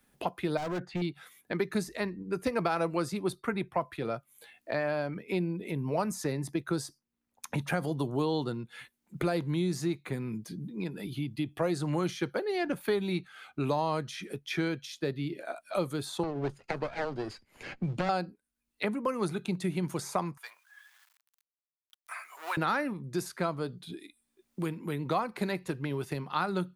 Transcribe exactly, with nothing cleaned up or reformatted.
popularity. And because and the thing about it was he was pretty popular um, in in one sense because he traveled the world and played music, and you know, he did praise and worship, and he had a fairly large church that he uh, oversaw with other elders. But everybody was looking to him for something. When I discovered, when when God connected me with him, I looked